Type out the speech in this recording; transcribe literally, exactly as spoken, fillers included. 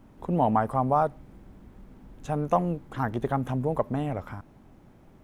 คุณหมอหมายความว่าฉันต้องหากิจกรรมทำร่วมกับแม่เหรอคะ